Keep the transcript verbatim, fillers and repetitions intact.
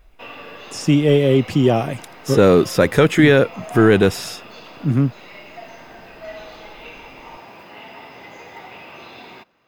C A A P I. So Psychotria viridis. Mm-hmm.